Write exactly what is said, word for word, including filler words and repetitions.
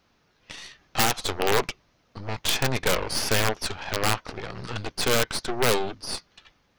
Afterward, Mocenigo sailed to Heraklion and the Turks to Rhodes.